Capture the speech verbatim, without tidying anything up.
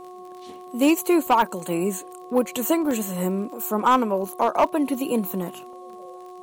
These two faculties, which distinguishes him from animals, are open to the infinite.